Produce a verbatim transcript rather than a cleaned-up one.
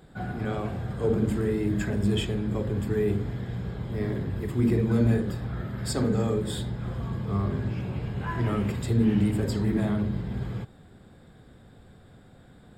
You know, open three, transition, open three. And if we can limit some of those, um, you know, continue the defensive rebound,